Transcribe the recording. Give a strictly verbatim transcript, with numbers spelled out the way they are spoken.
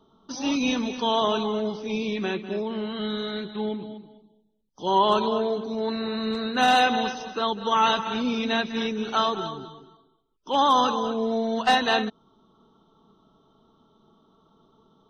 قالوا فيم كنتم قالوا كنا مستضعفين في الأرض قالوا ألم